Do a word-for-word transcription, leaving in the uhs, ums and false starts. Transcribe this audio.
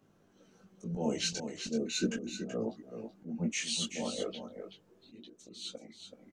The boys take no citizen, which is smiled. He did the same.